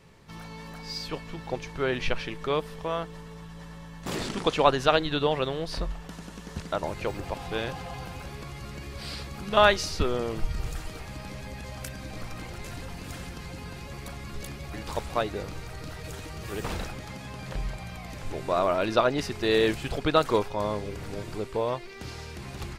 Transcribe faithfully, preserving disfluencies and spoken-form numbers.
Surtout quand tu peux aller chercher le coffre. Et surtout quand il y aura des araignées dedans, j'annonce. Ah non, un cœur bleu parfait. Nice. Ultra pride. Bon bah voilà, les araignées c'était... Je me suis trompé d'un coffre, hein, on ne voudrait pas.